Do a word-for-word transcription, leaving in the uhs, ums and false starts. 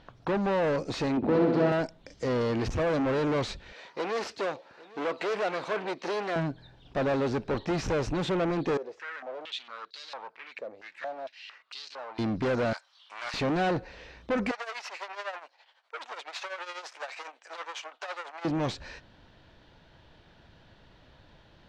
¿Cómo se encuentra eh, el estado de Morelos en esto, lo que es la mejor vitrina para los deportistas, no solamente del estado de Morelos, sino de toda la República Mexicana, que es la Olimpiada Nacional? Porque de ahí se generan los transmisores, la gente, los resultados mismos.